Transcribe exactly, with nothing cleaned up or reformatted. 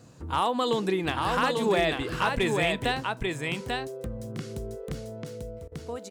Alma Londrina Alma Rádio Londrina, Web Rádio apresenta, Web apresenta...